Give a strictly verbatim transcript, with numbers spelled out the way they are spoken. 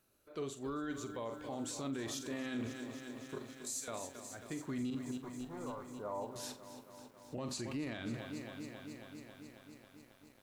Those words about Palm Sunday stand for itself. I think we need to prepare ourselves once again